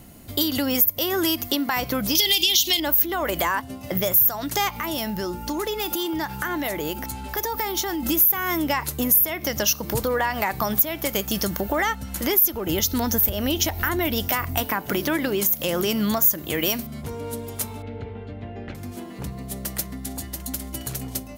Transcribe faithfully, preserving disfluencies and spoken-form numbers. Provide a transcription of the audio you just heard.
I Louis Ellit i mbajtur ditën e djeshme në Florida dhe sonte ai e mbyll turin e tij në Amerikë. Këto kanë qenë disa nga insertet të shkëputura nga koncertet e tij të bukura dhe sigurisht mund të themi që Amerika e ka pritur Louis Ellin më së miri.